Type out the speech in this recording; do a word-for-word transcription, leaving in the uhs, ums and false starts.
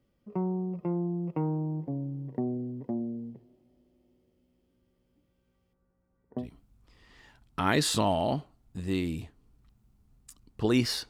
I saw the police